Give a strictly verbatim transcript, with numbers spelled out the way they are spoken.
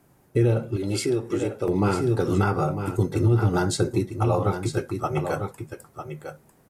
Era l'inici del projecte humà que donava i continua donant sentit a l'obra arquitectònica.